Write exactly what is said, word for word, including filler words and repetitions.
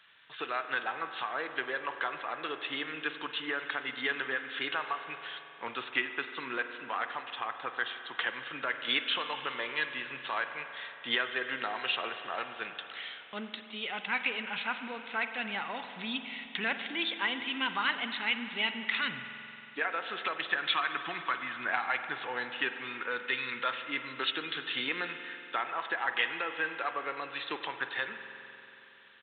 eine lange Zeit. Wir werden noch ganz andere Themen diskutieren. Kandidierende werden Fehler machen. Und es gilt bis zum letzten Wahlkampftag tatsächlich zu kämpfen. Da geht schon noch eine Menge in diesen Zeiten, die ja sehr dynamisch alles in allem sind. Und die Attacke in Aschaffenburg zeigt dann ja auch, wie plötzlich ein Thema wahlentscheidend werden kann. Ja, das ist, glaube ich, der entscheidende Punkt bei diesen ereignisorientierten äh, Dingen, dass eben bestimmte Themen dann auf der Agenda sind, aber wenn man sich so kompetent